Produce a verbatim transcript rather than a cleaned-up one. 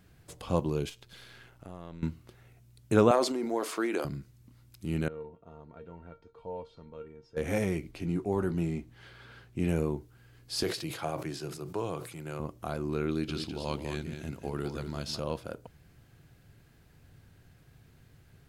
published, um, it allows me more freedom. You know, um, I don't have to call somebody and say, hey, can you order me, you know, sixty copies of the book? You know, I literally just, just log, log in, in and order, order them myself at